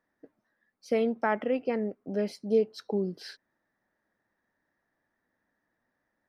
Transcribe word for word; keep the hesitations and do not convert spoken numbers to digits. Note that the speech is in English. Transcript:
Saint Patrick and Westgate schools.